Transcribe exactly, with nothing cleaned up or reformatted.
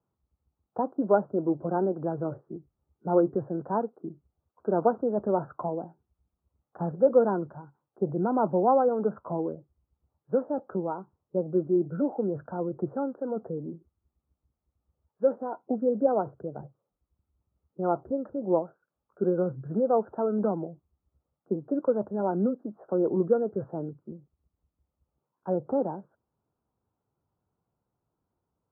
Taki właśnie był poranek dla Zosi, małej piosenkarki, która właśnie zaczęła szkołę. Każdego ranka, kiedy mama wołała ją do szkoły, Zosia czuła, jakby w jej brzuchu mieszkały tysiące motyli. Zosia uwielbiała śpiewać. Miała piękny głos, który rozbrzmiewał w całym domu, kiedy tylko zaczynała nucić swoje ulubione piosenki. Ale teraz